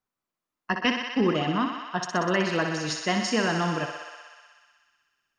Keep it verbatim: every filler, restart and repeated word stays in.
Aquest teorema estableix l'existència de nombres finits.